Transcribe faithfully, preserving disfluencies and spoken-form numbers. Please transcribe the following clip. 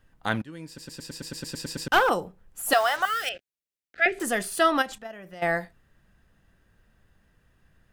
I'm doing... Oh, so am I. Prices are so much better there.